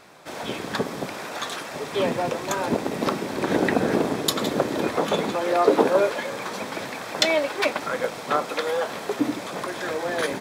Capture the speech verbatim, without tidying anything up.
Tiedän varmaan. Somebody off the hook. Man, come here. I got nothing in there. Push her away.